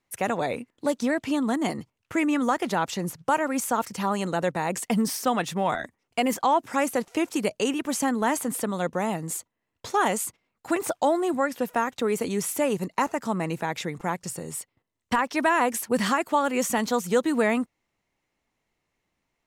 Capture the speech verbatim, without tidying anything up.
getaway, like European linen, premium luggage options, buttery soft Italian leather bags, and so much more. And is all priced at fifty to eighty percent less than similar brands. Plus, Quince only works with factories that use safe and ethical manufacturing practices. Pack your bags with high-quality essentials you'll be wearing